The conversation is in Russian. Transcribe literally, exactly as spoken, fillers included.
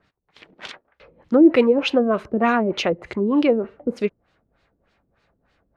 Ну и, конечно, вторая часть книги посвящена